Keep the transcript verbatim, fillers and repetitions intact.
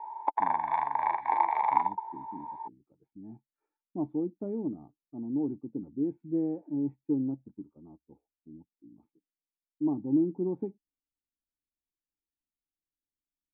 あの、っていうふうにというかですね。まあ、そういったような、あの、能力っていうのはベースで、えー必要になってくるかなと思っています。まあ、ドメイン駆動設